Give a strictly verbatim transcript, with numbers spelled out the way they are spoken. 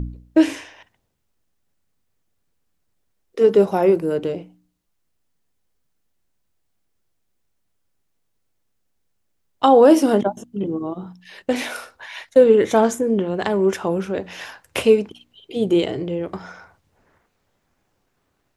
对对，华语歌，对。哦，我也喜欢张信哲，但是就比如张信哲的《爱如潮水》，K T V 必点这种。